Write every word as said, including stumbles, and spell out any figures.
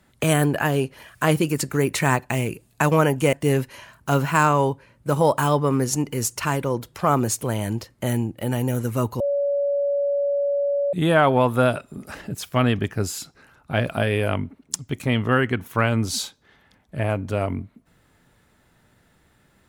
And I I think it's a great track. I, I want to get div of how the whole album is is titled Promised Land, and, and I know the vocal. Yeah, well, the it's funny because I, I um, became very good friends and um,